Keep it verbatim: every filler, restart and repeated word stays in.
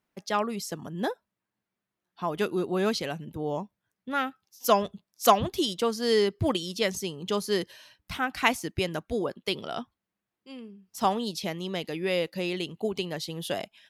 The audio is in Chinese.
焦虑什么呢？好，我就我我又写了很多。那总总体就是不理一件事情，就是它开始变得不稳定了。嗯，从以前你每个月可以领固定的薪水，